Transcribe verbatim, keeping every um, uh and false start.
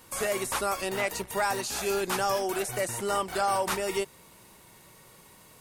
Tell you something that you probably should know. This that Slumdog Million.